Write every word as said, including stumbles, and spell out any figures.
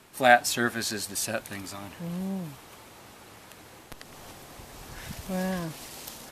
flat surfaces to set things on. Mm. Wow.